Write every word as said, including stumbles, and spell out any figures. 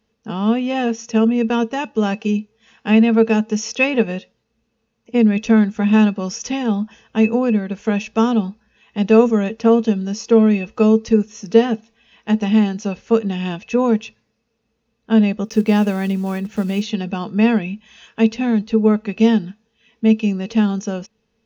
Oh, yes, tell me about that, Blackie. I never got the straight of it. In return for Hannibal's tale, I ordered a fresh bottle, and over it told him the story of Goldtooth's death at the hands of Foot and a Half George. Unable to gather any more information about Mary, I turned to work again, making the towns of